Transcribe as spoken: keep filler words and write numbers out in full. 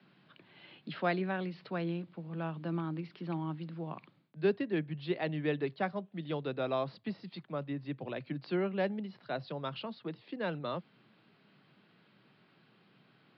Il faut aller vers les citoyens pour leur demander ce qu'ils ont envie de voir. Dotée d'un budget annuel de quarante millions de dollars spécifiquement dédié pour la culture, l'administration Marchand souhaite finalement